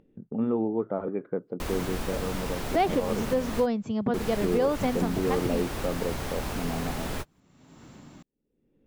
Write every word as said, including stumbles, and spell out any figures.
उन लोगों को टारगेट कर सकते हो जो शहरों में रहते हैं। Where should visitors go in Singapore to get a real sense of the country? Life का ब्रेकफास्ट बनाना है।